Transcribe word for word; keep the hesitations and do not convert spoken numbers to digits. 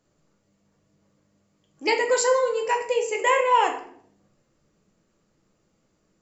для такой шалуньи как ты всегда рад